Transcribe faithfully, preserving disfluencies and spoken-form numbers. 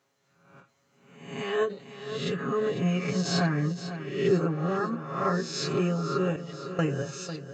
Add Shikome concerns to the Warm Hearts Feel Good playlist.